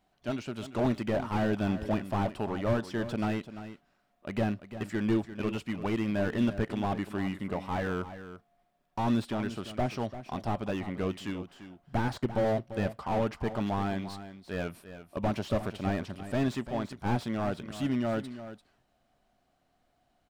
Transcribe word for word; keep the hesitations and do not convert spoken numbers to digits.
Dunderstrip is going to get higher than point five total yards here tonight. Again, if you're new, it'll just be waiting there in the pick'em lobby for you. You can go higher on this Dunderstrip special. On top of that, you can go to basketball. They have college pick'em lines. They have a bunch of stuff for tonight in terms of fantasy points and passing yards and receiving yards.